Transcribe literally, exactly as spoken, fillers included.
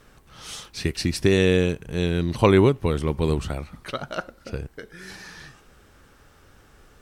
Si existe en Hollywood, pues lo puedo usar. Claro. Sí.